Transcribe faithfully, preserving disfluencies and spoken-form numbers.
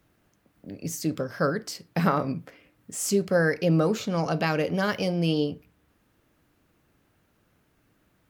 super hurt, um, super emotional about it, not in the